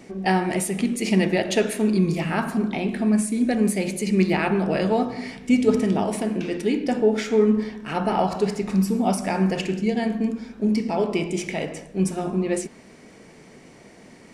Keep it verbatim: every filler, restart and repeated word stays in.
Es ergibt sich eine Wertschöpfung im Jahr von eins Komma siebenundsechzig Milliarden Euro, die durch den laufenden Betrieb der Hochschulen, aber auch durch die Konsumausgaben der Studierenden und die Bautätigkeit unserer Universität